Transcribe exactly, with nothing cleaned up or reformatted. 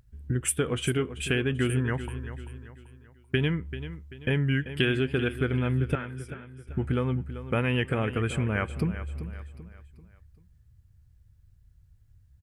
Lükste aşırı şeyde gözüm yok. Benim benim en büyük gelecek hedeflerimden bir tanesi. Bu planı ben en yakın arkadaşımla yaptım.